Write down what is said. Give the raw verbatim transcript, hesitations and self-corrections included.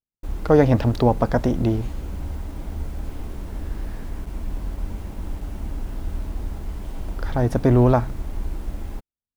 ก็ยังเห็นทำตัวปกติดีใครจะไปรู้ล่ะ